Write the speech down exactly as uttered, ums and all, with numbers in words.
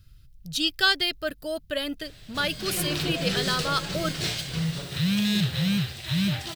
Zika दे प्रकोप परैंत्त माइकोसेफली दे अलावा होर